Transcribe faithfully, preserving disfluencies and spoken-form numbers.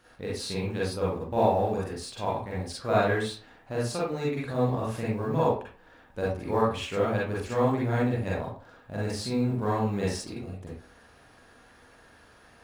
It seemed as though the ball, with its talk and its clatters, had suddenly become a thing remote, that the orchestra had withdrawn behind a hill, and the scene grown misty like the